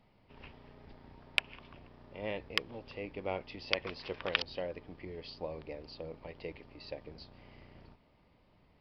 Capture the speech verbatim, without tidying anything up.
And it will take about two seconds to print. Sorry, the computer's slow again, so it might take a few seconds.